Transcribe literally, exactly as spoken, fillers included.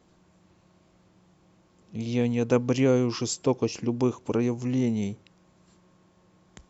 я не одобряю жестокость любых проявлений